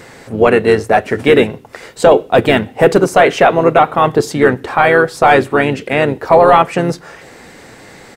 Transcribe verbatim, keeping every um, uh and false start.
what it is that you're getting. So again, head to the site shapmoto dot com to see your entire size range and color options.